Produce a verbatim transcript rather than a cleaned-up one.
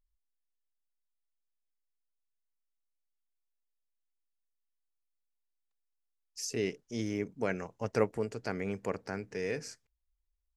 Sí, y bueno, otro punto también importante es